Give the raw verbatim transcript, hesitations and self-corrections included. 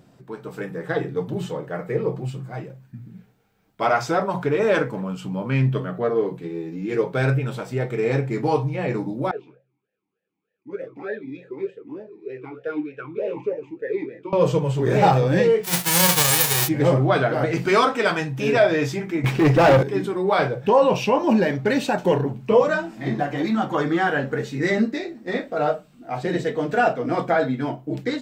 puesto frente al Hyatt, lo puso al cartel, lo puso el Hyatt. Para hacernos creer, como en su momento, me acuerdo que Didier Operti nos hacía creer que Botnia era uruguayo. Bueno, Talvi dijo eso, ¿no? Talvi también, somos U P I. Todos somos U P I. Cuidado, ¿eh? Decir que no, es uruguaya. Claro. Es peor que la mentira de decir que, que, claro, que es uruguaya. Todos somos la empresa corruptora en la que vino a coimear al presidente, ¿eh? Para hacer ese contrato. No, Talvi, no. Usted